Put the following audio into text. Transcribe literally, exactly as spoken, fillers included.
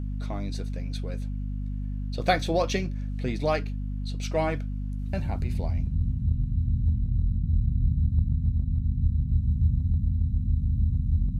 kinds of things with. So thanks for watching. Please like, subscribe, and happy flying.